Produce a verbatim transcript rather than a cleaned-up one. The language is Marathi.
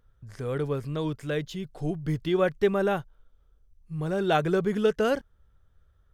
जड वजनं उचलायची खूप भीती वाटते मला. मला लागलं बिगलं तर?